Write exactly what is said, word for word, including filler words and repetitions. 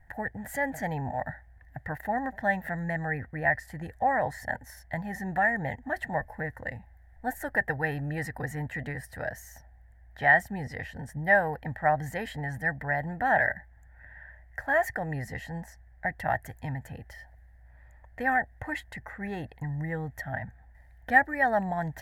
important sense anymore. A performer playing from memory reacts to the aural sense and his environment much more quickly. Let's look at the way music was introduced to us. Jazz musicians know improvisation is their bread and butter. Classical musicians are taught to imitate. They aren't pushed to create in real time. Gabriela Montez